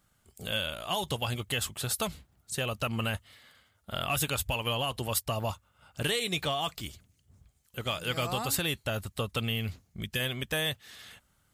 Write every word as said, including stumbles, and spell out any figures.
ää, autovahinkokeskuksesta. Siellä on tämmöinen ää, asiakaspalvelu laatuvastaava Reinika Aki, joka, joka tuota, selittää, että tuota, niin, miten, miten